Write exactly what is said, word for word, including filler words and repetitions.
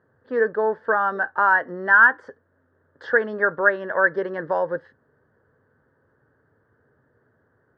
you to go from uh, not training your brain or getting involved with